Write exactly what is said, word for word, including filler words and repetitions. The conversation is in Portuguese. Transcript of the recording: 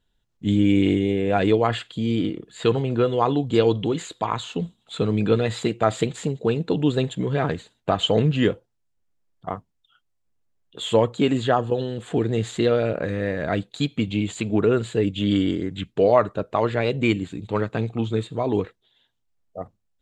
E aí eu acho que, se eu não me engano, o aluguel do espaço, se eu não me engano, é se- tá cento e cinquenta ou duzentos mil reais, tá? Só um dia, tá? Só que eles já vão fornecer é, a equipe de segurança e de, de porta tal, já é deles, então já tá incluso nesse valor. Tá?